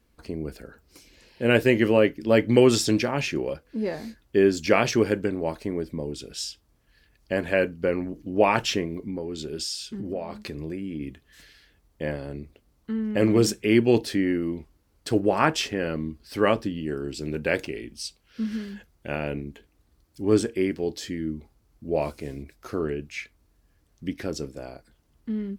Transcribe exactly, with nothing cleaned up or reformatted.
walking with her. And I think of like like Moses and Joshua. Yeah. Is Joshua had been walking with Moses and had been watching Moses mm-hmm. walk and lead and mm-hmm. and was able to to watch him throughout the years and the decades mm-hmm. and was able to walk in courage because of that. Mm.